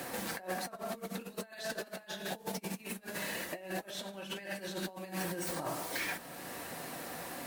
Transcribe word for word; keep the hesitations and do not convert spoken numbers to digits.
Começava por perguntar esta vantagem competitiva, quais são as metas atualmente da Solal?